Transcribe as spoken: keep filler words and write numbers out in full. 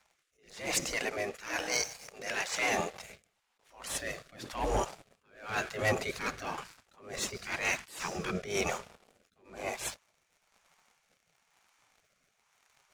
i gesti elementali della gente. Forse quest'uomo aveva dimenticato come si carezza un bambino, come